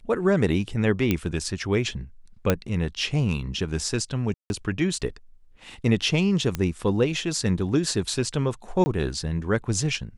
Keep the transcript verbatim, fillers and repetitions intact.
What remedy can there be for this situation but in a change of the system which has produced it, in a change of the fallacious and delusive system of quotas and requisitions?